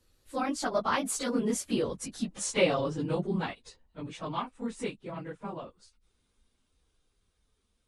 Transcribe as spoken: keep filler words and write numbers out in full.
Florence shall abide still in this field to keep the stale as a noble knight, and we shall not forsake yonder fellows.